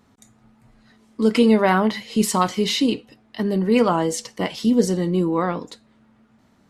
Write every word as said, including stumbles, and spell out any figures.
Looking around, he sought his sheep, and then realized that he was in a new world.